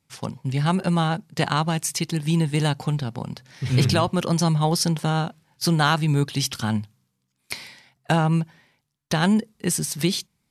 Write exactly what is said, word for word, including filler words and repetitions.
gefunden. Wir haben immer der Arbeitstitel wie eine Villa Kunterbunt. Mhm. Ich glaube, mit unserem Haus sind wir so nah wie möglich dran. Ähm, dann ist es wichtig,